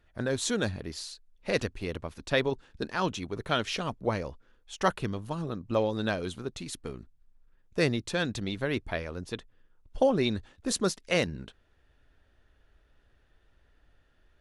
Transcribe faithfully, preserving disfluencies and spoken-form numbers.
and no sooner had his head appeared above the table than Algy, with a kind of sharp wail, struck him a violent blow on the nose with a teaspoon. Then he turned to me very pale and said, "Pauline, this must end."